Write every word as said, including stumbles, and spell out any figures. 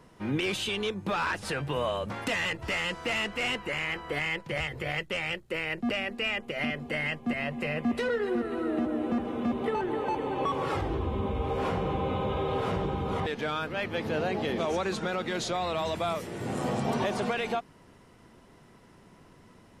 Mission Impossible. Dun, dun, dun, dun, dun, dun, dun, dun, dun, dun, dun, dun, dun, dun, dun, dun. Hey, John. Great, Victor. Thank you. Well, what is Metal Gear Solid all about? It's a pretty